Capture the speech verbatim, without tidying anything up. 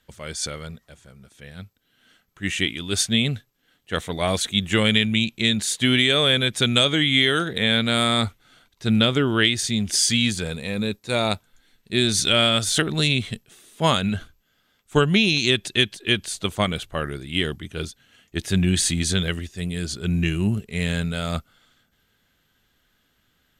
oh five point seven F M The Fan. Appreciate you listening. Jeff Orlowski joining me in studio, and it's another year, and uh, it's another racing season, and it uh, is uh, certainly fun. For me, it's it's it's the funnest part of the year because it's a new season. Everything is anew, and uh,